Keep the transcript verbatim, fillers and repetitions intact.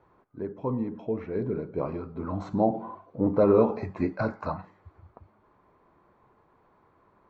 Les premiers projets de la période de lancement ont alors été atteints.